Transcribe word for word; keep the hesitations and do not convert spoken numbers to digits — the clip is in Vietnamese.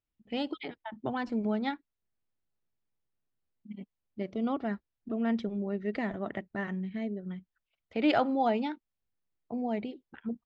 Thế quyết định là bông lan trứng muối nhá. Để, để tôi nốt vào bông lan trứng muối với cả gọi đặt bàn này, hai việc này. Thế thì ông mua ấy nhá, ông mua ấy đi bạn mua.